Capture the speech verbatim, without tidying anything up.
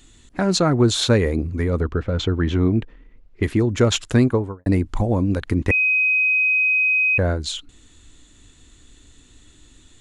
"As I was saying," the other professor resumed, "if you'll just think over any poem that contains as